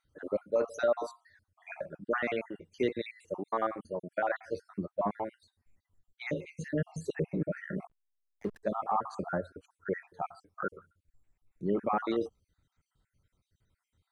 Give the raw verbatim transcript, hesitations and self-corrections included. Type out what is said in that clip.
and red blood cells. We have the brain, the kidneys, the lungs, the lymphatic system, the bones. And it's in a sitting environment. It's going to oxidize, which will create a toxic burden. Your body is